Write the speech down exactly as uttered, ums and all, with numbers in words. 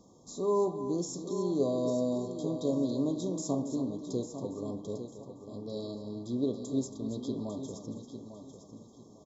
So basically, uh, can you tell me, imagine something we take for granted and then give it a twist to make it more interesting.